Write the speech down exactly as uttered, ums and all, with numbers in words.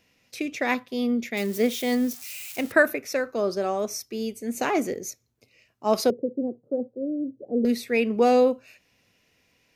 two tracking, transitions, and perfect circles at all speeds and sizes. Also picking up Chris Reed's A Loose Rain Woe